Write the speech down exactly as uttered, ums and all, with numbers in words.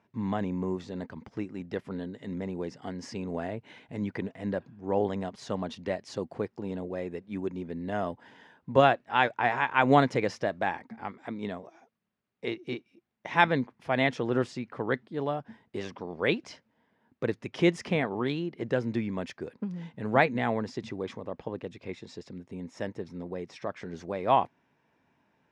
money moves in a completely different and in many ways unseen way, and you can end up rolling up so much debt so quickly in a way that you wouldn't even know. But I, I, I want to take a step back. I'm, I'm you know, it, it, having financial literacy curricula is great, but if the kids can't read, it doesn't do you much good. Mm-hmm. And right now we're in a situation with our public education system that the incentives and the way it's structured is way off.